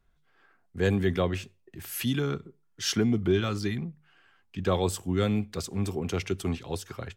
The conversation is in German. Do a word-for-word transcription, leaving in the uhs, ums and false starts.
werden wir, glaube ich, viele schlimme Bilder sehen, die daraus rühren, dass unsere Unterstützung nicht ausgereicht